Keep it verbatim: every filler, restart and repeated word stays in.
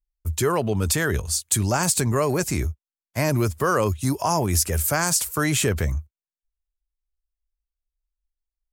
Durable materials to last and grow with you. And with Burrow, you always get fast, free shipping.